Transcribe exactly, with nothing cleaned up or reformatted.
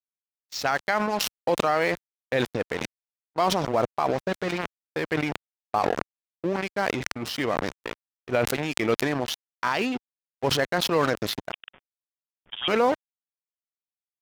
Sacamos otra vez el Zeppelin. Vamos a jugar pavo, Zeppelin, Zeppelin, pavo. Única y exclusivamente. El alfeñique lo tenemos ahí por si acaso lo necesita. Suelo.